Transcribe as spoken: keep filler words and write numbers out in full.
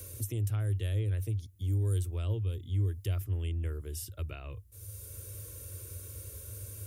the entire day, and I think you were as well, but you were definitely nervous about